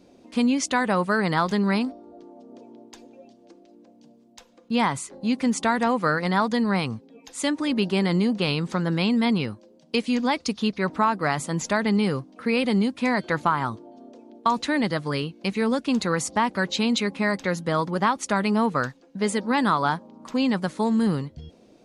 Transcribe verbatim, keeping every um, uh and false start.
Can you start over in Elden Ring? Yes, you can start over in Elden Ring. Simply begin a new game from the main menu. If you'd like to keep your progress and start anew, create a new character file. Alternatively, if you're looking to respec or change your character's build without starting over, visit Rennala, Queen of the Full Moon.